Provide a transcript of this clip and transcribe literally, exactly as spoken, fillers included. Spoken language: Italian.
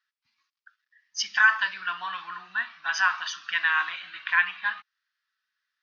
Si tratta di una monovolume basata su pianale e meccanica